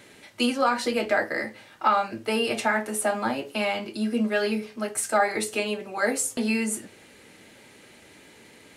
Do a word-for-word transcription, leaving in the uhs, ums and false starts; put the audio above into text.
These will actually get darker. Um, they attract the sunlight and you can really like scar your skin even worse. I use